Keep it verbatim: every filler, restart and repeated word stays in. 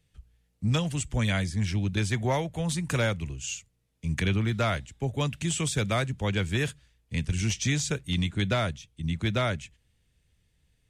Não vos ponhais em julgo desigual com os incrédulos. Incredulidade. Porquanto que sociedade pode haver entre justiça e iniquidade? Iniquidade.